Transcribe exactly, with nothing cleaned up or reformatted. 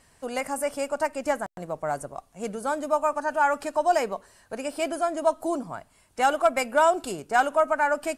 উল্লেখ আছে সেই কথা কেতিয়া জানিব পৰা যাব সেই দুজন যুৱকৰ কথাটো আৰক্ষীয়ে ক'ব লাগিব গতিকে সেই দুজন যুৱক কোন হয় তেওঁলোকৰ ব্যাকগ্ৰাউণ্ড কি তেওঁলোকৰ ওপৰত আৰক্ষীয়ে